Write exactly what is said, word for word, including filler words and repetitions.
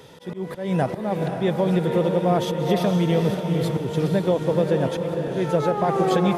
Czyli Ukraina to na wybuchu wojny wyprodukowała sześćdziesiąt milionów kili zbóż różnego pochodzenia, czyli kukurydza, rzepaku, pszenicy.